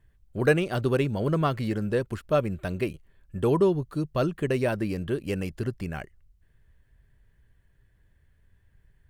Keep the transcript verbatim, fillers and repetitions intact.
உடனே அதுவரை மௌனமாக இருந்த புஷ்பாவின் தங்கை டோடோவுக்கு பல் கிடையாது என்று என்னை திருத்தினாள்.